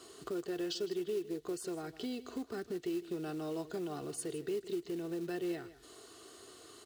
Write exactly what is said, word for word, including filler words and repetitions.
Köteres odririg Koszovakik, hupatne téknyu na lokalno alo Serie B trite novembarea.